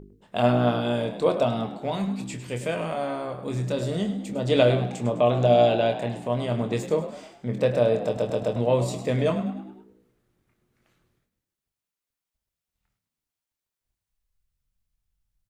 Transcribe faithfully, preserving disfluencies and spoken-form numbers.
Euh, toi, tu as un coin que tu préfères euh, aux États-Unis? Tu m'as dit là, tu m'as parlé de la, la Californie à Modesto, mais peut-être t'as, t'as, t'as, t'as d'endroits aussi que t'aimes bien?